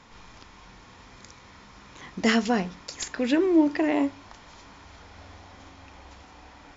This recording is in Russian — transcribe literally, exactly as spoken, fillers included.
давай киска уже мокрая